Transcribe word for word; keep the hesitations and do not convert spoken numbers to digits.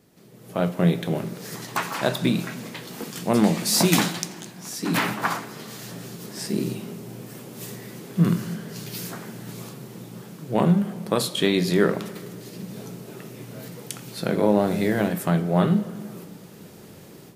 five point eight to one. That's B. One more. C. C. C. Hmm. one plus J zero. So I go along here and I find one.